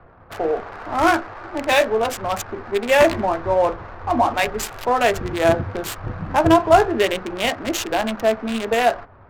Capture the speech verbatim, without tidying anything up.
Four. Alright, okay, well that's a nice quick video. My god, I might make this Friday's video because I haven't uploaded anything yet, and this should only take me about